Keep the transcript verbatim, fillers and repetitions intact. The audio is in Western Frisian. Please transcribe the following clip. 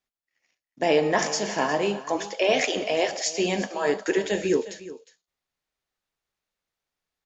By in nachtsafari komst each yn each te stean mei it grutte wyld.